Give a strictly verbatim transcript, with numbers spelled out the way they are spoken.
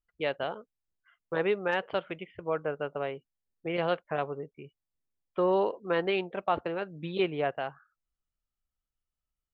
किया था। मैं भी मैथ्स और फिजिक्स से बहुत डरता था भाई, मेरी हालत खराब होती थी। तो मैंने इंटर पास करने के बाद बी ए लिया था।